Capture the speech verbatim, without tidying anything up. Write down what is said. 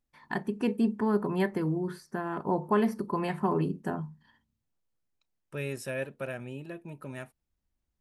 ¿A ti qué tipo de comida te gusta o cuál es tu comida favorita? Pues, a ver, para mí la, mi comida